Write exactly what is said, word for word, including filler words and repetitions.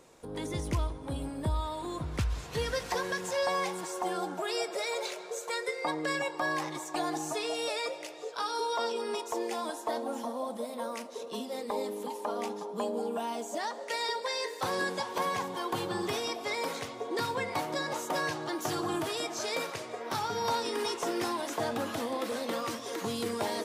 This is what we know. Here we come back to life, we're still breathing. Standing up, everybody's gonna see it. Oh, all you need to know is that we're holding on. Even if we fall, we will rise up and we follow the path that we believe in. No, we're not gonna stop until we reach it. Oh, all you need to know is that we're holding on. We rise.